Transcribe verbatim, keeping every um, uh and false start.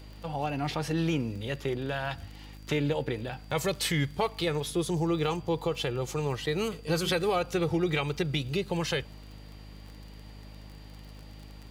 har en slags linje til, til det opprinnelige. Ja, for da Tupac gjennomstod som hologram på Coachella for noen år siden, det som skjedde var at hologrammet til Biggie kom og skjøt